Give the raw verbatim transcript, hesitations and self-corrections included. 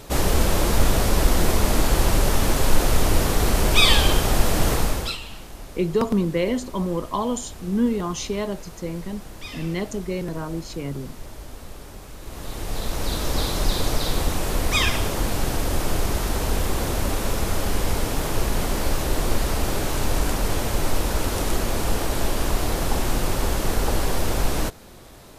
Ik doch myn bêst om oer alles nuancearder te tinken en net te generalisearjen.